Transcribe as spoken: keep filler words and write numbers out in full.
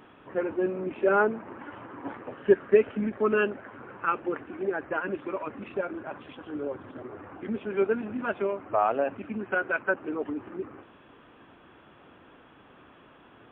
کردن میشن که فکر میکنن عباسیین از دهنش داره آتیش در میاد، از چشمشون داره آتیش در میاد. فیلمش رو جدا دیدی بچه‌ها؟ بله. فیلم صد درصد نگاه کنید.